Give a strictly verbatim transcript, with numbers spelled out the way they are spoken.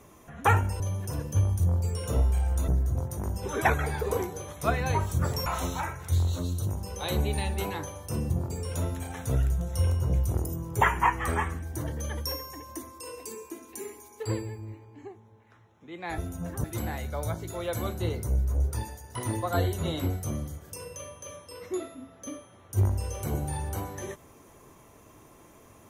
Hoy, hoy. Ay, hindi na, hindi na. Hindi na, hindi na. Ikaw kasi Kuya Gold eh. Ano pa kainin?